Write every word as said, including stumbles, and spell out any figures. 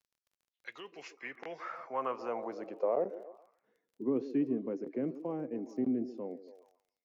A group of people, one of them with a guitar, were sitting by the campfire and singing songs.